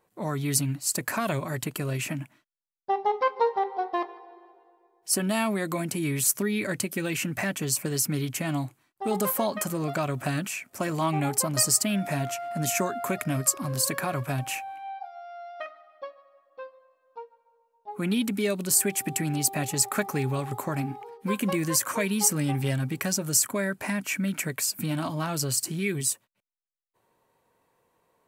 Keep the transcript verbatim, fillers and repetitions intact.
or using staccato articulation. So now we are going to use three articulation patches for this MIDI channel. We'll default to the legato patch, play long notes on the sustain patch, and the short quick notes on the staccato patch. We need to be able to switch between these patches quickly while recording. We can do this quite easily in Vienna because of the square patch matrix Vienna allows us to use.